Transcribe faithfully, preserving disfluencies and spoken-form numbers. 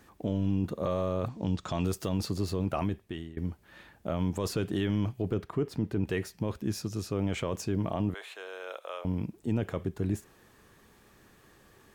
und, äh, und kann das dann sozusagen damit beheben. Ähm, was halt eben Robert Kurz mit dem Text macht, ist sozusagen, er schaut sich eben an, welche ähm, innerkapitalistischen